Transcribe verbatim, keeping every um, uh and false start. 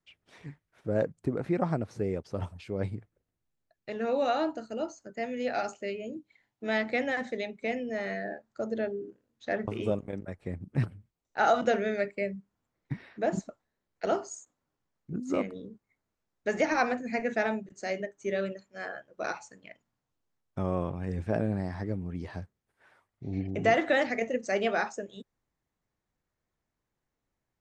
فبتبقى في راحة نفسية بصراحة شوية. اللي هو اه انت خلاص هتعمل ايه اصل يعني، ما كان في الامكان آه، قدر ال- مش عارف ايه. أفضل مما كان. آه، افضل مما كان. بس ف- خلاص بالظبط. يعني. بس دي حاجة عامة، حاجة فعلا بتساعدنا كتير اوي ان احنا نبقى احسن يعني. اه هي فعلا هي حاجة مريحة. انت و عارف كمان الحاجات اللي بتساعدني ابقى احسن ايه؟